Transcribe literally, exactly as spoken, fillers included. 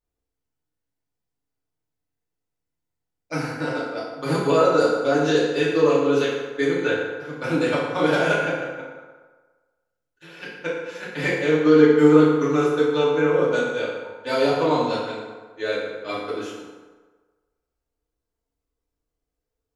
Ben, bu arada bence en dolandıracak benim de. Ben de yapmam ya. En böyle kıvrak kurnaz takılan benim ama ben de yapmam. Ya yapamam zaten yani arkadaşım.